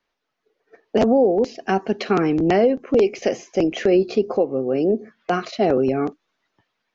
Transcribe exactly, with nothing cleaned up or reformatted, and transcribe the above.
There was at the time no pre-existing treaty covering that area.